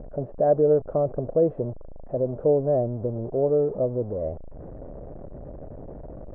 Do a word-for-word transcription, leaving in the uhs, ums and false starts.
constabular contemplation had until then been the order of the day.